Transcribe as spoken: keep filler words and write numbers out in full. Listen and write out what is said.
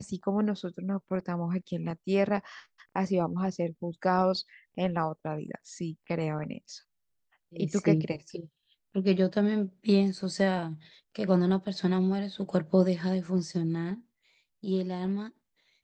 así como nosotros nos portamos aquí en la tierra, así vamos a ser juzgados en la otra vida. Sí, creo en eso. ¿Y Y tú qué sí, crees? porque, porque yo también pienso, o sea, que cuando una persona muere, su cuerpo deja de funcionar y el alma